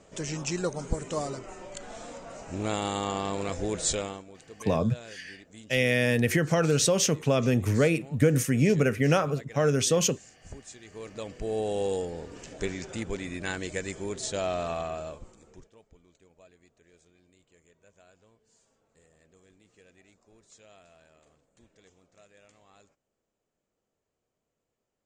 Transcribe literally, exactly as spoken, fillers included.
Gingillo con Portoala. Una, una corsa molto club. And if you're part of their social club, then great, good for you. But if you're not part of their social club, forse ricorda un po' per il tipo di dinamica di corsa, purtroppo l'ultimo palio vittorioso del Nicchia che è datato, dove il Nicchia era di rincorsa, tutte le contrade erano alte.